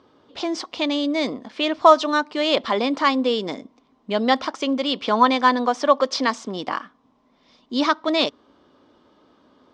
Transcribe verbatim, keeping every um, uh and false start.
펜소켄에 있는 필퍼 중학교의 발렌타인데이는 몇몇 학생들이 병원에 가는 것으로 끝이 났습니다. 이 학군의